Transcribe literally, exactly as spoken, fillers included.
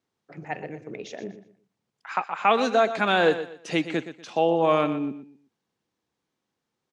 competitive information. How, how did that kind of take a toll on